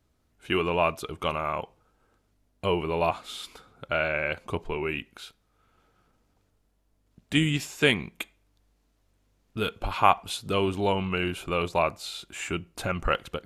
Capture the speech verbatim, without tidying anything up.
a few of the lads that have gone out over the last uh, couple of weeks. Do you think that perhaps those loan moves for those lads should temper expectations?